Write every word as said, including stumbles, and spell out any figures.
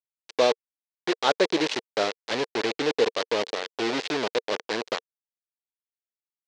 बाब तूं आतां कितें शिकता आनी फुडें कितें करपाचो आसा हे विशीं म्हाका थोडक्यान सांग.